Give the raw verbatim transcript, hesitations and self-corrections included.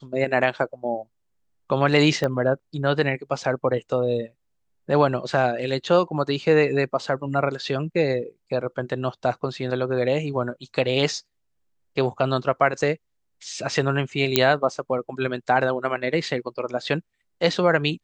media naranja como, como le dicen, ¿verdad? Y no tener que pasar por esto de, de bueno, o sea, el hecho, como te dije, de, de pasar por una relación que, que de repente no estás consiguiendo lo que querés y bueno, y crees que buscando otra parte, s- haciendo una infidelidad, vas a poder complementar de alguna manera y seguir con tu relación. Eso para mí